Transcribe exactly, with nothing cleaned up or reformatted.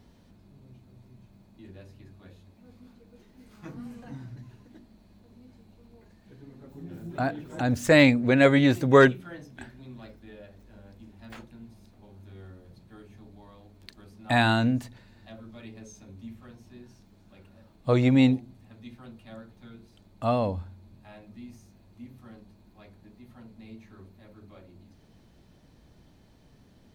Yeah, that's his question. I, I'm saying whenever you use the word. The difference between like the uh, inhabitants of the spiritual world, the personalities, and everybody has some differences. Like oh, you mean have different characters. Oh. And these different, like the different nature of everybody.